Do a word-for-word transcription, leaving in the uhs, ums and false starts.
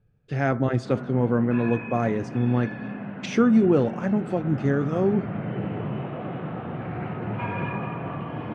to have my stuff come over, I'm gonna look biased. And I'm like, sure you will. I don't fucking care, though.